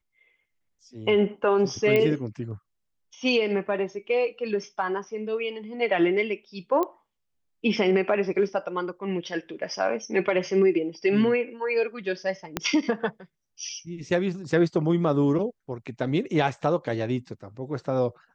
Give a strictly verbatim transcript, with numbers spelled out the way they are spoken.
Sí, sí, sí, coincido Entonces, contigo. sí, eh, me parece que, que lo están haciendo bien en general en el equipo y Sainz me parece que lo está tomando con mucha altura, ¿sabes? Me parece muy bien. Estoy Sí, muy, muy orgullosa de Sainz. y se ha visto, se ha visto muy maduro porque también, y ha estado calladito, tampoco ha estado